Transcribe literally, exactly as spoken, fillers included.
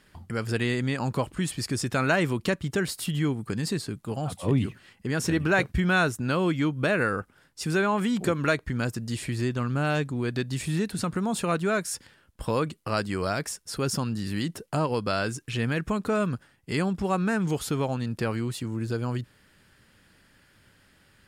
Et ben vous allez aimer encore plus puisque c'est un live au Capitol Studio. Vous connaissez ce grand ah studio bah oui. Eh bien, c'est les Black Pumas, Know You Better. Si vous avez envie, oh. comme Black Pumas, d'être diffusé dans le mag ou d'être diffusé tout simplement sur Radio Axe, prog radio axe soixante-dix-huit arobase gmail point com. Et on pourra même vous recevoir en interview si vous les avez envie.